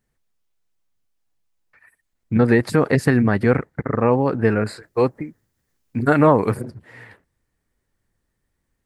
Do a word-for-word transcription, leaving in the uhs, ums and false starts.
No, de hecho, es el mayor robo de los GOTY. No, no.